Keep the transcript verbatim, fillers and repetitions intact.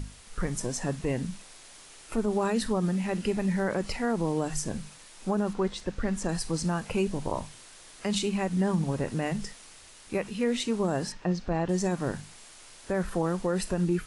Princess had been, for the wise woman had given her a terrible lesson, one of which the princess was not capable, and she had known what it meant. Yet here she was, as bad as ever, therefore worse than before.